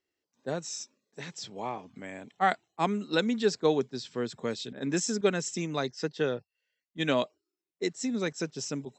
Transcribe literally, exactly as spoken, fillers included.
That's that's wild, man. All right, um, let me just go with this first question, and this is gonna seem like such a, you know, it seems like such a simple